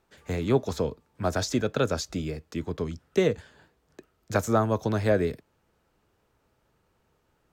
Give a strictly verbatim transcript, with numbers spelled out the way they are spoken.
えー、ようこそ、まあ、ザシティだったらザシティへっていうことを言って、雑談はこの部屋で